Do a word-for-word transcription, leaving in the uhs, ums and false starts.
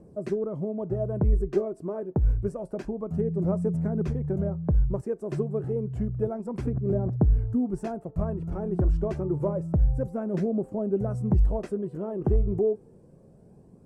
Also der Homo, der dann diese Girls meidet. Bis aus der Pubertät und hast jetzt keine Pickel mehr. Machst jetzt auf souveränen Typ, der langsam ficken lernt. Du bist einfach peinlich, peinlich am Stottern, du weißt. Selbst deine Homo-Freunde lassen dich trotzdem nicht rein. Regenbogen